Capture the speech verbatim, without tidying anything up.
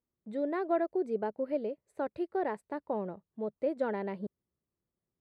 ଜୁନାଗଡ଼କୁ ଯିବାକୁ ହେଲେ ସଠିକ ରାସ୍ତା କ'ଣ, ମୋତେ ଜଣା ନାହିଁ ।